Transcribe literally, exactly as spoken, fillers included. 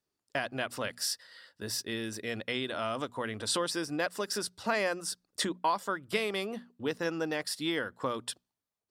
at Netflix. This is in aid of, according to sources, Netflix's plans to offer gaming within the next year. Quote,